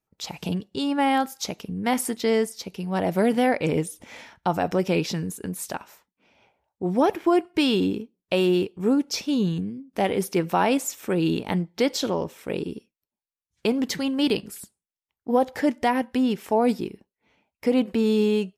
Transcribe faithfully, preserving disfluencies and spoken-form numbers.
checking emails, checking messages, checking whatever there is of applications and stuff. What would be a routine that is device-free and digital-free in between meetings? What could that be for you? Could it be